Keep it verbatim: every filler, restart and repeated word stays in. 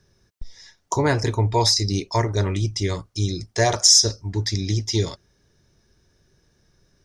Come altri composti di organolitio, il terz-butillitio